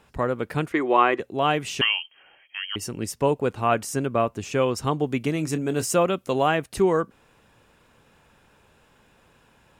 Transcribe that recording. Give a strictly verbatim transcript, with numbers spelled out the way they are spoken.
part of a countrywide live show. I recently spoke with Hodgson about the show's humble beginnings in Minnesota, the live tour,